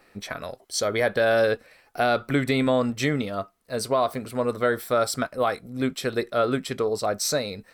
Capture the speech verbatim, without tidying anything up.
channel. So we had uh, uh, Blue Demon Junior as well. I think it was one of the very first like lucha uh, luchadors I'd seen.